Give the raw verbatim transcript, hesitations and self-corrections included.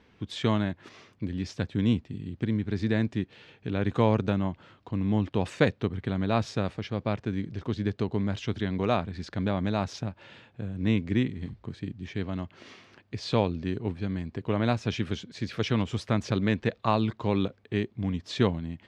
Costituzione degli Stati Uniti. I primi presidenti la ricordano con molto affetto perché la melassa faceva parte di, del cosiddetto commercio triangolare, si scambiava melassa eh, negri, così dicevano, e soldi ovviamente. Con la melassa ci, si facevano sostanzialmente alcol e munizioni.